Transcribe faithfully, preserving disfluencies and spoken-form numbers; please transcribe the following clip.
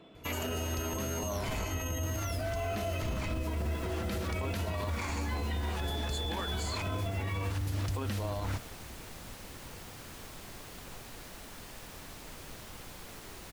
Football.